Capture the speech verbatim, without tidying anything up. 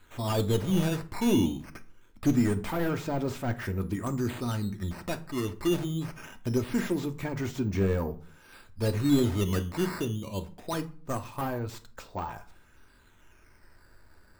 that he has proved, to the entire satisfaction of the undersigned Inspector of Prisons and officials of Canterstone Jail, that he is a magician of quite the highest class.